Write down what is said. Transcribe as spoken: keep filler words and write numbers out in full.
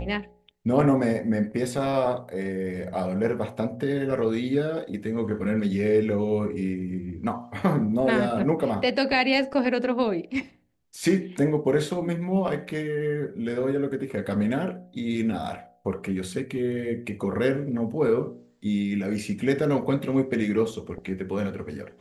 Caminar. No, no, me, me empieza eh, a doler bastante la rodilla y tengo que ponerme hielo y no, no, Ah, ya, no. nunca más. Te tocaría escoger otro hobby. Sí, tengo por eso mismo, hay que, le doy a lo que te dije, a caminar y nadar, porque yo sé que, que correr no puedo y la bicicleta lo encuentro muy peligroso porque te pueden atropellar.